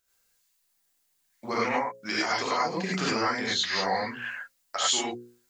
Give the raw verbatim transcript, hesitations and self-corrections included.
we're not, I don't, I don't think the line is drawn so